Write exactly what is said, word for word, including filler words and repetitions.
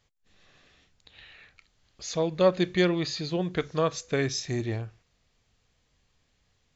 солдаты первый сезон пятнадцатая серия